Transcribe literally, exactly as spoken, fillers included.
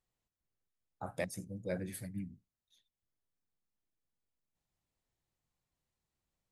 A peça completa de família.